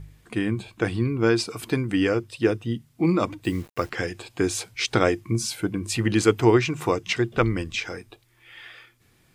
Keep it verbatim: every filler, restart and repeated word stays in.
gehend der Hinweis auf den Wert, ja die Unabdingbarkeit des Streitens für den zivilisatorischen Fortschritt der Menschheit.